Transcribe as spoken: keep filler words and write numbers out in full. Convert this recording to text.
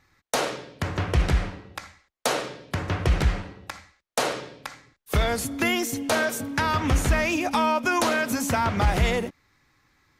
First things first, I'ma say all the words inside my head.